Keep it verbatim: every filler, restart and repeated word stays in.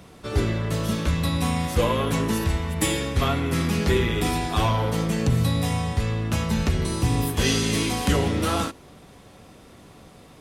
Sonst spielt man dich aus. Flieg, Junge.